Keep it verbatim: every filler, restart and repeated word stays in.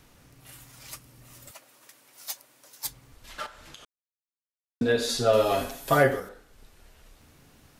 This uh, fiber.